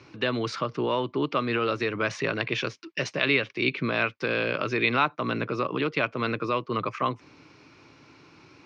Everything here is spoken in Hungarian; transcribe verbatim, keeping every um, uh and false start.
demózható autót, amiről azért beszélnek, és ezt, ezt elérték, mert azért én láttam ennek, az, vagy ott jártam ennek az autónak a Frankfurt